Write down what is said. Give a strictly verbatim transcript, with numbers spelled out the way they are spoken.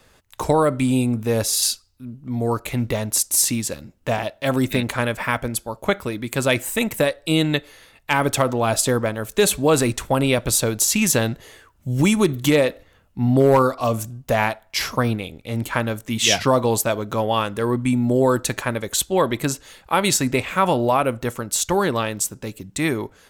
Korra being this more condensed season, that everything kind of happens more quickly, because I think that in Avatar The Last Airbender, if this was a twenty episode season, we would get more of that training and kind of the yeah. struggles that would go on. There would be more to kind of explore, because obviously they have a lot of different storylines that they could do.